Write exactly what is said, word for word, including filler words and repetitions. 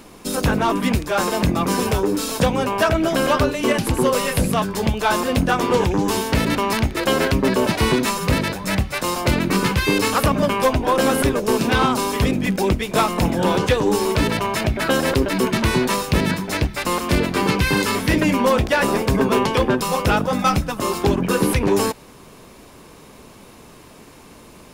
Satana bin ganan makuno, jangan jangan no wakali yes so yes sapum ganan dangno. Asapum kompor masil huna, bin bipur binga komojo. Vini morja yang membentuk potar pemakta berbor bersingu.